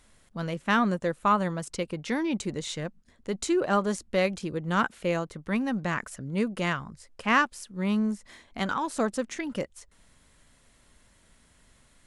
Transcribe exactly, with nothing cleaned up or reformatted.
When they found that their father must take a journey to the ship, the two eldest begged he would not fail to bring them back some new gowns, caps, rings, and all sorts of trinkets.